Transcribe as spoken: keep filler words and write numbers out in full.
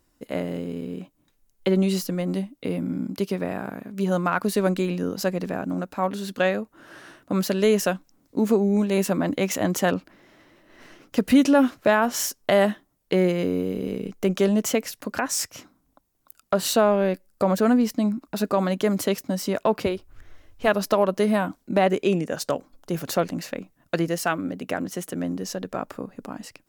af, af det nye testamente. Øhm, det kan være, vi havde Markus evangeliet, og så kan det være nogle af Paulus' breve, hvor man så læser, uge for uge læser man x antal kapitler, vers af øh, den gældende tekst på græsk. Og så øh, går man til undervisning, og så går man igennem teksten og siger, okay, her der står der det her. Hvad er det egentlig, der står? Det er fortolkningsfag. Og det er det samme med det gamle testamente, så er det bare på hebraisk.